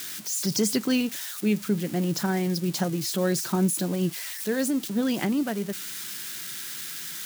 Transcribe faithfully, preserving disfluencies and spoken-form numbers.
Statistically, we've proved it many times. We tell these stories constantly. There isn't really anybody that